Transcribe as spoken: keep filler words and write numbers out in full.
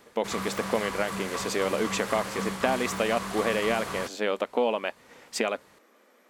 Boxing piste comin rankingissa sijoilla yksi ja kaksi. Ja sitten tämä lista jatkuu heidän jälkeensä sijoilta kolme siellä